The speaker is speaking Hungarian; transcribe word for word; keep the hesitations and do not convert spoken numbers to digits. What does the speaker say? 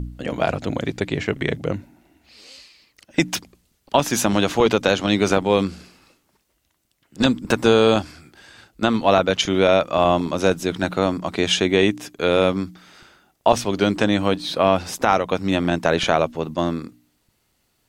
nagyon várhatunk majd itt a későbbiekben. Itt azt hiszem, hogy a folytatásban igazából nem, tehát, ö, nem alábecsülve a, az edzőknek a, a készségeit, ö, az fog dönteni, hogy a sztárokat milyen mentális állapotban